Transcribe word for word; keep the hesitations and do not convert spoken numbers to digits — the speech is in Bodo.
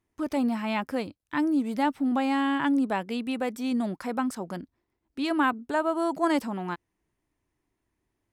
फोथायनो हायाखै आंनि बिदा फंबायआ आंनि बागै बेबादि नंखाय बांसावगोन। बेयो माब्लाबाबो गनायथाव नङा!